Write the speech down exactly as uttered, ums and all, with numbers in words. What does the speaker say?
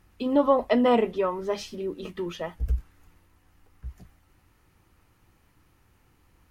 i nową energią zasilił ich dusze.